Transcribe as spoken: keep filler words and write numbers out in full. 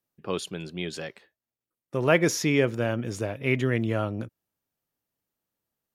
Postman's music. The legacy of them is that Adrian Young